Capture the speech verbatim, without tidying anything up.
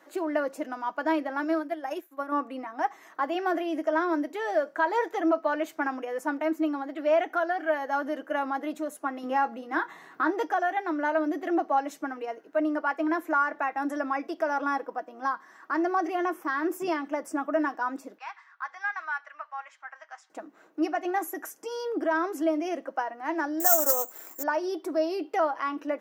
உள்ளே வச்சிடணும், அப்போ தான் இதெல்லாமே வந்து லைஃப் வரும் அப்படின்னாங்க. அதே மாதிரி இதுக்கெல்லாம் வந்துட்டு கலர் திரும்ப பாலிஷ் பண்ண முடியாது. சம்டைம்ஸ் நீங்கள் வந்துட்டு வேறு கலர் ஏதாவது இருக்கிற மாதிரி சூஸ் பண்ணீங்க அப்படின்னா அந்த கலரை நம்மளால் வந்து திரும்ப பாலிஷ் பண்ண முடியாது. இப்போ நீங்கள் பார்த்தீங்கன்னா ஃப்ளார் பேட்டர்ன்ஸ் இல்லை மல்டி கலர்லாம் இருக்குது பார்த்தீங்களா, அந்த மாதிரியான ஃபேன்சி ஆங்க்லெட்ஸ்லாம் கூட நான் காமிச்சிருக்கேன். அதெல்லாம் நம்ம திரும்ப பாலிஷ் பண்ணுறது கஷ்டம். இங்கே பார்த்தீங்கன்னா சிக்ஸ்டீன் கிராம்ஸ்லேருந்தே இருக்குது பாருங்கள், நல்ல ஒரு லைட் வெயிட் ஆங்க்லெட்